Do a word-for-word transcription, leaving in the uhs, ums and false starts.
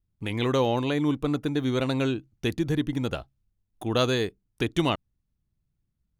നിങ്ങളുടെ ഓൺലൈൻ ഉൽപ്പന്നത്തിന്റെ വിവരണങ്ങൾ തെറ്റിദ്ധരിപ്പിക്കുന്നതാ, കൂടാതെ തെറ്റുമാണ്.